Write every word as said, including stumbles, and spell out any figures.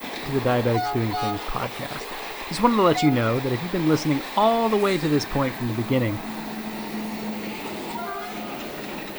to the Diabetic Doing Things podcast. Just wanted to let you know that if you've been listening all the way to this point from the beginning,